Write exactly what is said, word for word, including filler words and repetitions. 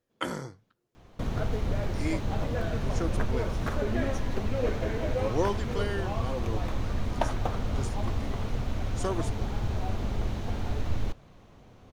he showed some players. A worldly player, not a worldly player. Just, just serviceable.